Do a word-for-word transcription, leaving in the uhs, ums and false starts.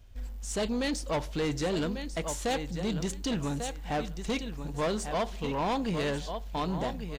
Segments of flagellum, except the distal ones, have thick whorls of long hairs on them.